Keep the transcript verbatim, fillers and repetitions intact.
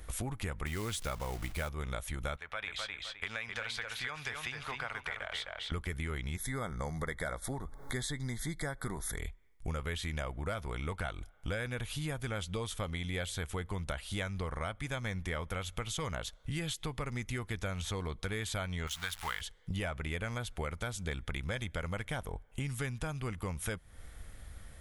Fourque Abrió estaba ubicado en la ciudad de París, en la intersección de cinco carreteras, lo que dio inicio al nombre Carrefour, que significa cruce. Una vez inaugurado el local, la energía de las dos familias se fue contagiando rápidamente a otras personas, y esto permitió que tan solo tres años después ya abrieran las puertas del primer hipermercado, inventando el concepto